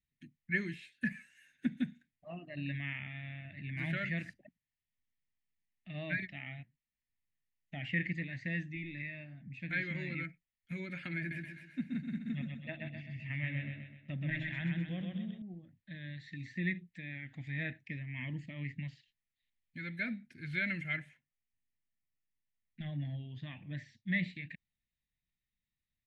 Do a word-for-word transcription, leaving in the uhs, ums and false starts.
روش. اه ده اللي مع اللي ذا معاهم في شارك. شاركس. اه ايوه بتاع بتاع شركة الأساس دي اللي هي مش فاكر ايوه اسمها هو ايه. ده، هو ده حماده. لا لا مش حمادة. طب ماشي، عنده برضه آه، سلسلة آه، كافيهات كده معروفة أوي في مصر. ايه ده بجد؟ ازاي انا مش عارفه؟ اه ما هو صعب بس ماشي.